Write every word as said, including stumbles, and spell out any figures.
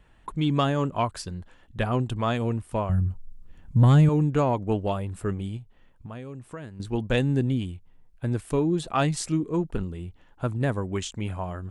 me my own oxen down to my own farm. My own dog will whine for me, my own friends will bend the knee, and the foes I slew openly have never wished me harm.